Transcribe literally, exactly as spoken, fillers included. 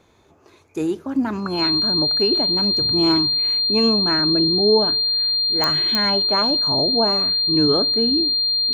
chỉ có năm ngàn thôi, một ký là năm mươi ngàn. Nhưng mà mình mua là hai trái khổ qua nửa ký